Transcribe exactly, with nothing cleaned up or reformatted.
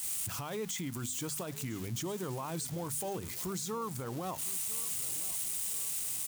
High achievers just like you enjoy their lives more fully, preserve their wealth.